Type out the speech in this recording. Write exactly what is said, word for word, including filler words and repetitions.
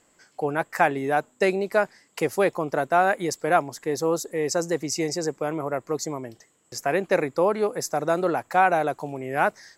con una calidad técnica que fue contratada y esperamos que esos, esas deficiencias se puedan mejorar próximamente. Estar en territorio, estar dando la cara a la comunidad